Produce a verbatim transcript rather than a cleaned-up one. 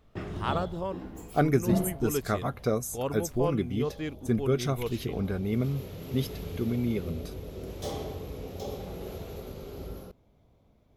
Angesichts des Charakters als Wohngebiet sind wirtschaftliche Unternehmen nicht dominierend.